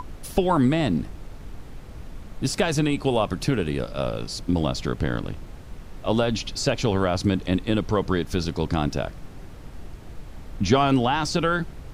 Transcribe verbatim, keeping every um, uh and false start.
Four men. This guy's an equal opportunity uh, molester, apparently. Alleged sexual harassment and inappropriate physical contact. John Lasseter